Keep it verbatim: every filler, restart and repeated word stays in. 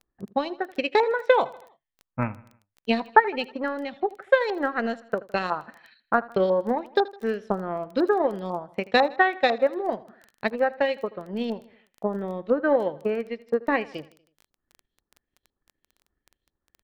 ポイント切り替えましょう。うん。やっぱりね、昨日ね、北斎の話とか、あともう一つ、その武道の世界大会でもありがたいことに、この武道芸術大使